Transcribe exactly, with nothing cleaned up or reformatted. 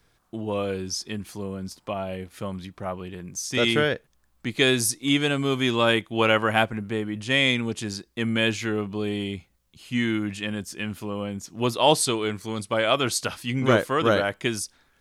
was influenced by films you probably didn't see. That's right. Because even a movie like Whatever Happened to Baby Jane, which is immeasurably huge in its influence, was also influenced by other stuff. You can go right, further right. back because